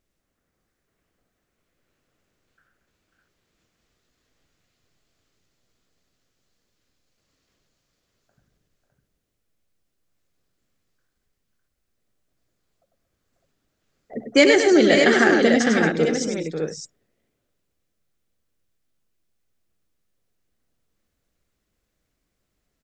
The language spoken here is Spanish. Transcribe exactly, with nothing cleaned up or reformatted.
Tiene similar, ajá, tiene similitudes. similitudes.